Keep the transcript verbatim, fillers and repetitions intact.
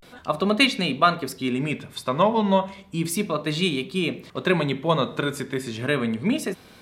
Автоматичний банківський ліміт встановлено, і всі платежі, які отримані понад тридцять тисяч гривень в місяць,